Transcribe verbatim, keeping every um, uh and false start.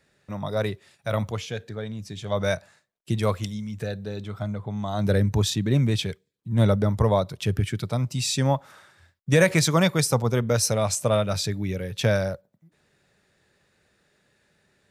uno magari era un po' scettico all'inizio, dice vabbè, che giochi limited giocando Commander è impossibile, invece noi l'abbiamo provato, ci è piaciuto tantissimo. Direi che secondo me questa potrebbe essere la strada da seguire, cioè